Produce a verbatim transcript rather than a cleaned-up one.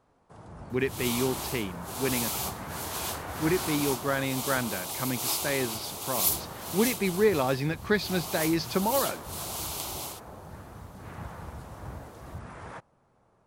Would it be your team winning a cup? Would it be your granny and granddad coming to stay as a surprise? Would it be realising that Christmas Day is tomorrow?